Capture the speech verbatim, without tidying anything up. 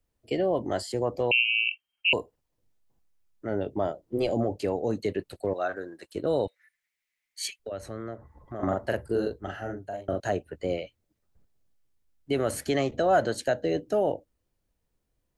けど、まあ仕事を、なんだろう、まあ、に重きを置いてるところがあるんだけど、シーコはそんな、まあ、全く、まあ、反対のタイプで、でも好きな人はどっちかというと、